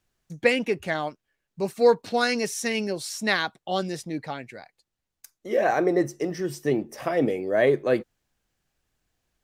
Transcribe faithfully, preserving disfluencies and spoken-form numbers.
bank account before playing a single snap on this new contract. Yeah, I mean, it's interesting timing, right? Like,